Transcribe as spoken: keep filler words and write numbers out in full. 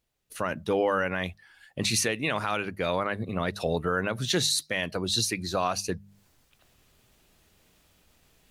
front door. And I, and she said, you know, how did it go? And I, you know, I told her, and I was just spent. I was just exhausted.